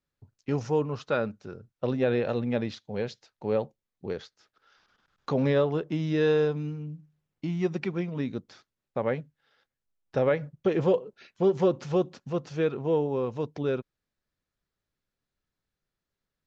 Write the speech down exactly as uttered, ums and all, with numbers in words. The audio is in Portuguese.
eu vou no estante alinhar, alinhar isto com este, com ele, com este, com ele e, um, e daqui a bem ligo-te, está bem? Está bem? Eu vou, vou, vou, vou, vou, vou-te ver, vou, uh, vou-te ler